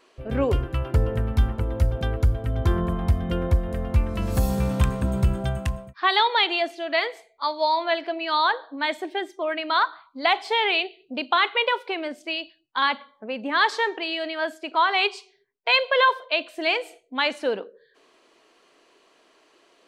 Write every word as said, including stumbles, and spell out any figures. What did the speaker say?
Rule. Hello my dear students, a warm welcome you all. Myself is Purnima, lecturer in Department of Chemistry at Vidhyashram Pre-University College, Temple of Excellence, Mysuru.